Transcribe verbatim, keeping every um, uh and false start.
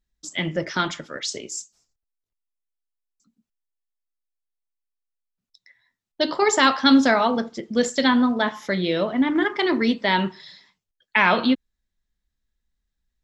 and the controversies. The course outcomes are all lifted, listed on the left for you, and I'm not going to read them out. You